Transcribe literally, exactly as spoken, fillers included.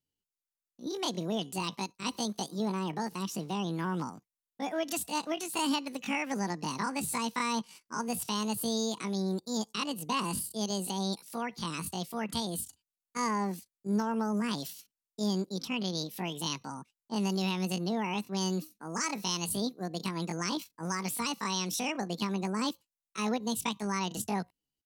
You may be weird, Zach, but I think that you and I are both actually very normal. We're, we're just uh, we're just ahead of the curve a little bit. All this sci-fi, all this fantasy, I mean, it, at its best, it is a forecast, a foretaste of normal life in eternity, for example. In the new heavens and new earth, when a lot of fantasy will be coming to life, a lot of sci-fi, I'm sure, will be coming to life, I wouldn't expect a lot of dystopia.